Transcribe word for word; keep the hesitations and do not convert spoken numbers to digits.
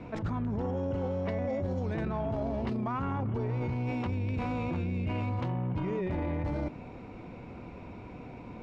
I'd come rolling on my way.